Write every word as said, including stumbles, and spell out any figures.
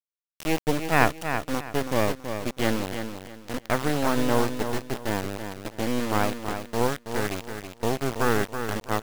He had been tapped from up his head to begin with, and everyone knows that this event, beginning life with four sturdy, older birds on top